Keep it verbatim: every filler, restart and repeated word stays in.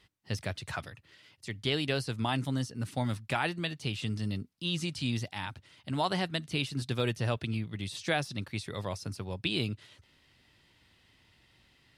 has got you covered. It's your daily dose of mindfulness in the form of guided meditations in an easy-to-use app. And while they have meditations devoted to helping you reduce stress and increase your overall sense of well-being,